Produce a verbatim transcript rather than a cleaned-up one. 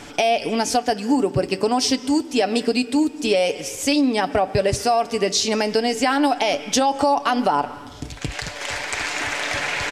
È una sorta di guru perché conosce tutti, è amico di tutti e segna proprio le sorti del cinema indonesiano. È Joko Anwar.